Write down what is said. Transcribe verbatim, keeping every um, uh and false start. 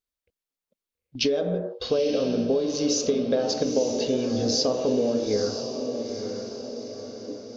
Jeb played on the Boise State basketball team his sophomore year.